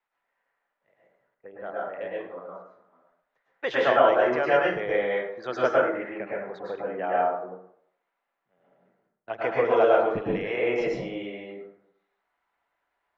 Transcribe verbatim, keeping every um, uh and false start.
Invece no, dai, ultimamente ci sono stati dei film che hanno un po' sbagliato. Anche quello della Cortellesi.